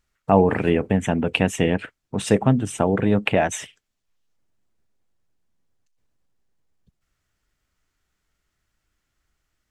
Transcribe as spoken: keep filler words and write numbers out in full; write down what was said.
Aburrido pensando qué hacer. ¿Usted cuando está aburrido qué hace?